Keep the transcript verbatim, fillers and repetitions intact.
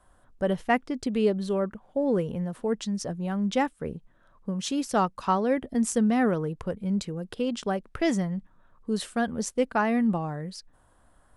but affected to be absorbed wholly in the fortunes of young Geoffrey, whom she saw collared and summarily put into a cage-like prison whose front was thick iron bars,